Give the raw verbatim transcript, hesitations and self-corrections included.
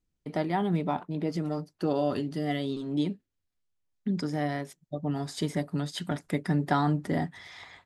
Italiano mi, pa- mi piace molto il genere indie. Non so se, se lo conosci, se conosci qualche cantante.